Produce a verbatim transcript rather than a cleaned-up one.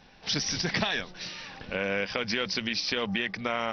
Wszyscy czekają. E, chodzi oczywiście o bieg na